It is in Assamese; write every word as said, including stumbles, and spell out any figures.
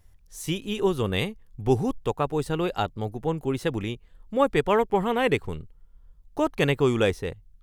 চি ই অ’জনে বহুত টকা-পইচালৈ আত্মগোপন কৰিছে বুলি মই পেপাৰত পঢ়া নাই দেখোন। ক'ত কেনেকৈ ওলাইছে?